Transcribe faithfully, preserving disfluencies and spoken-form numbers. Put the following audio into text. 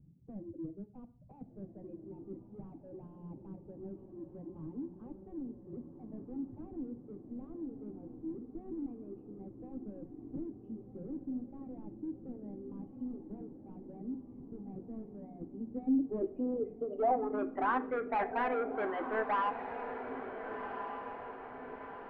Trebuie, de fapt, astăzi să ne fie apreciată la partea noștri germani, astfel încât să vedem care este planul de măsuri, termene și metode precise prin care aceste mașini Volkswagen cu motor diesel vor fi, știu eu, retrase sau care este metoda